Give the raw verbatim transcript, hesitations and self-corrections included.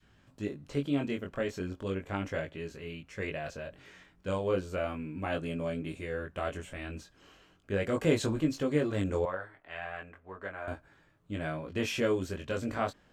the, taking on David Price's bloated contract is a trade asset. Though it was um, mildly annoying to hear Dodgers fans be like, okay, so we can still get Lindor, and we're going to, you know, this shows that it doesn't cost